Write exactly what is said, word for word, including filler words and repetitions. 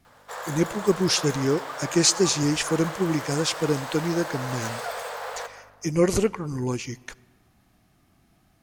En època posterior, aquestes lleis foren publicades per Antoni de Capmany, en ordre cronològic.